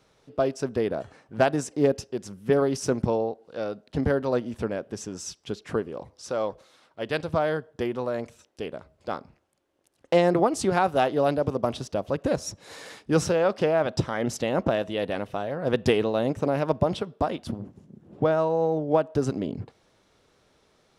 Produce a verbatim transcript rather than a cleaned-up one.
bytes of data. That is it. It's very simple. Uh, compared to like Ethernet, this is just trivial. So identifier, data length, data, done. And once you have that, you'll end up with a bunch of stuff like this. You'll say, okay, I have a timestamp, I have the identifier, I have a data length, and I have a bunch of bytes. Well, what does it mean?